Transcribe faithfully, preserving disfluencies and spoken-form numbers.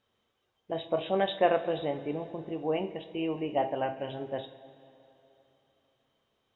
Les persones que representin un contribuent que estigui obligat a la presentació